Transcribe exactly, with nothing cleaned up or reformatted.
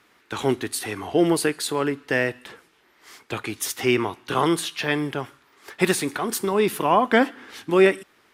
Da kommt jetzt das Thema Homosexualität, da gibt es das Thema Transgender. Hey, das sind ganz neue Fragen, die ja